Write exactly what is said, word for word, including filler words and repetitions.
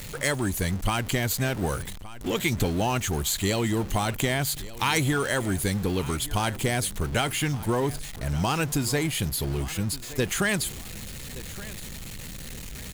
Everything Podcast Network. Looking to launch or scale your podcast? I Hear Everything delivers podcast production, growth, and monetization solutions that transform